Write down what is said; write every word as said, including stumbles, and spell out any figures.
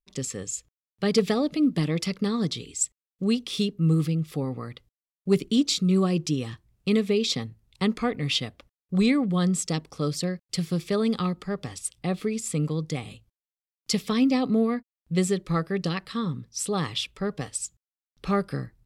practices. By developing better technologies, we keep moving forward. With each new idea, innovation, and partnership, we're one step closer to fulfilling our purpose every single day. To find out more, visit parker dot com slash purpose. Parker,